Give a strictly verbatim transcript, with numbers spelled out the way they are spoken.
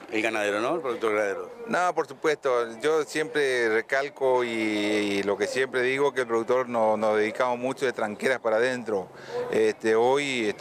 El ganadero, ¿no? El productor ganadero. No, por supuesto. Yo siempre recalco y, y lo que siempre digo, que el productor nos, nos dedicamos mucho de tranqueras para adentro. Este, hoy